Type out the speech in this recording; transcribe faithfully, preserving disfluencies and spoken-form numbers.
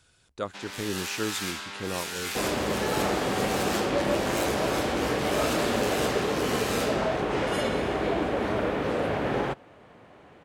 Doctor Payne assures me he cannot live.